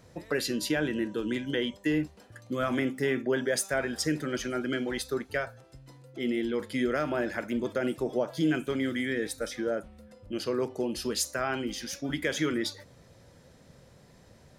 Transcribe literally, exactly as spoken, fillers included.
presencial en el dos mil veinte. Nuevamente vuelve a estar el Centro Nacional de Memoria Histórica en el orquideorama del Jardín Botánico Joaquín Antonio Uribe de esta ciudad, no solo con su stand y sus publicaciones,